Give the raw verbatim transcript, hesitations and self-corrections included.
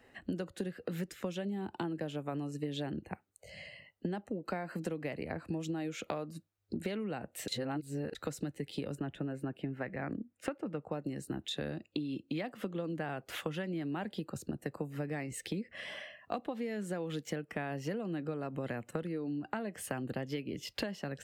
do których wytworzenia angażowano zwierzęta. Na półkach w drogeriach można już od wielu lat ślad kosmetyki oznaczone znakiem wegan. Co to dokładnie znaczy i jak wygląda tworzenie marki kosmetyków wegańskich, opowie założycielka Zielonego Laboratorium Aleksandra Dziegieć. Cześć Aleksandra.